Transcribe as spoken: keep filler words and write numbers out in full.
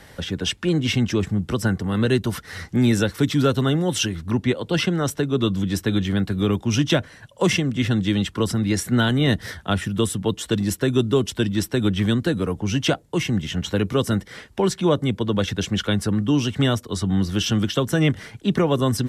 się też pięćdziesiąt osiem procent emerytów. Nie zachwycił za to najmłodszych. W grupie od osiemnastego do dwudziestego dziewiątego roku życia osiemdziesiąt dziewięć procent jest na nie, a wśród osób od czterdziestego do czterdziestego dziewiątego roku życia osiemdziesiąt cztery procent. Polski Ład nie podoba się też mieszkańcom dużych miast, osobom z wyższym wykształceniem i prowadzącym